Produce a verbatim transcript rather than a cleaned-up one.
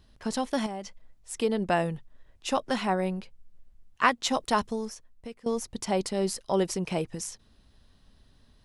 Cut off the head, skin and bone. Chop the herring. Add chopped apples, pickles, potatoes, olives and capers.